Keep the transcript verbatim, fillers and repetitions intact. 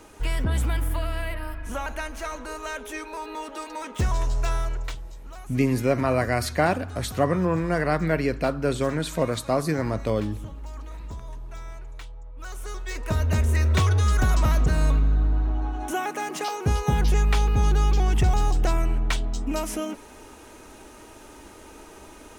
Zaten çaldılar tüm umudumu çoktan. Dins de Madagascar es troben una gran varietat de zones forestals i de matoll. Nasıl